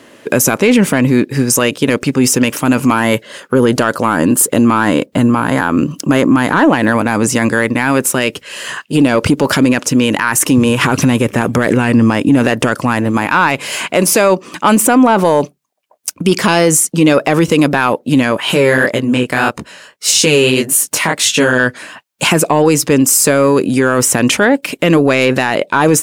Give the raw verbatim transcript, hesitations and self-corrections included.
a South Asian friend who who's like, you know, people used to make fun of my really dark lines in my in my um my my eyeliner when I was younger, and now it's like, you know, people coming up to me and asking me, how can I get that bright line in my, you know, that dark line in my eye? And so on some level, because, you know, everything about, you know, hair and makeup, shades, texture has always been so Eurocentric in a way that I was